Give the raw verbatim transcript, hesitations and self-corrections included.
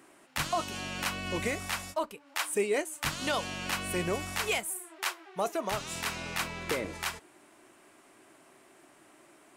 Okay. Okay? Okay. Say yes? No. Say no? Yes. Master marks. ten.